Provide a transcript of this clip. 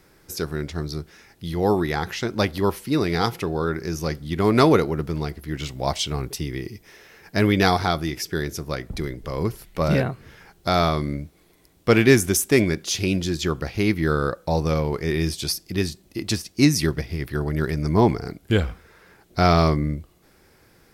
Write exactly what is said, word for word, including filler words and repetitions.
It's different in terms of your reaction. Like your feeling afterward is like, you don't know what it would have been like if you just watched it on a T V. And we now have the experience of like doing both. But, yeah. um, but it is this thing that changes your behavior, although it is just, it is, it just is your behavior when you're in the moment. Yeah. Um,